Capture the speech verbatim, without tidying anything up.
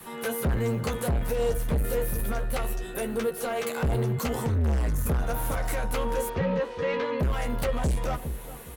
Das an den guter Witz, bis es ist mal tough, wenn du mit Zeig einem Kuchen backst. Motherfucker, du bist in der Szene nur ein dummer Stoff.